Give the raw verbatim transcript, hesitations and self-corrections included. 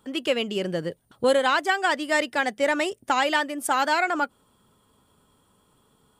சந்திக்க வேண்டியிருந்தது. ஒரு ராஜாங்க அதிகாரிக்கான திறமை தாய்லாந்தின் சாதாரண மக்கள்